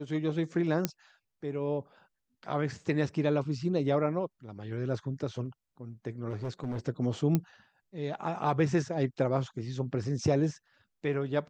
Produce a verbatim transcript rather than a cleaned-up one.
yo soy, yo soy freelance, pero a veces tenías que ir a la oficina y ahora no. La mayoría de las juntas son con tecnologías como esta, como Zoom. Eh, a, a veces hay trabajos que sí son presenciales, pero ya